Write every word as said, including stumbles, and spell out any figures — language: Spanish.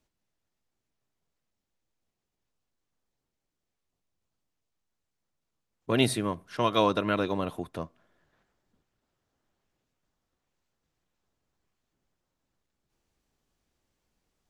Buenísimo. Yo me acabo de terminar de comer justo.